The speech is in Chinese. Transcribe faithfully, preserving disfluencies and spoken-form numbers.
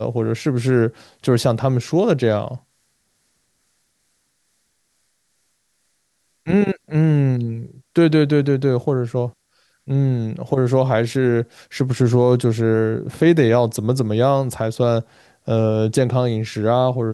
呃，或者是不是就是像他们说的这样？嗯嗯，对对对对对，或者说，嗯，或者说还是是不是说就是非得要怎么怎么样才算呃健康饮食啊，或者